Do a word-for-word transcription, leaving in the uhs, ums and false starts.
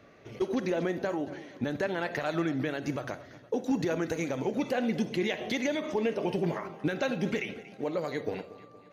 o ku digamen taro nan tangana karalo ni bena dibaka o ku digamen takin gam o ku tan ni du keriya keriya me konen ta ko to kuma nan tan du peri wallahi ke kono